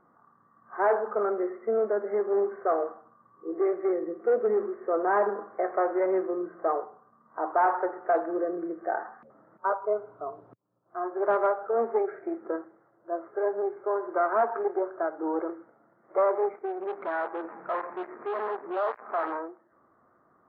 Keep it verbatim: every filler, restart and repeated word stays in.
Rasgo clandestino da revolução. O dever de todo revolucionário é fazer a revolução. Abaixa a ditadura militar. Atenção! As gravações em fita das transmissões da Rádio Libertadora devem ser ligadas aos sistemas de alto-falantes